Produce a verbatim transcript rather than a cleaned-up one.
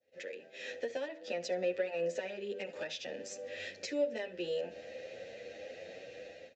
The thought of cancer may bring anxiety and questions, two of them being,